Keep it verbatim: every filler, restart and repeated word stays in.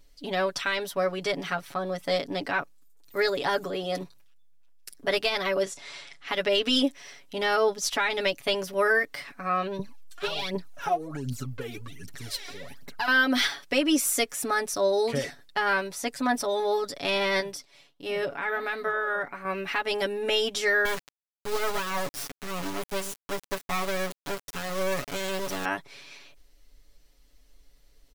you know, times where we didn't have fun with it and it got really ugly. And but again, I was had a baby, you know, was trying to make things work. Um, and how old is the baby at this point? Um, baby's six months old. Okay. Um, six months old, and you, I remember um having a major blowout um, with his, with the father of Tyler, and uh,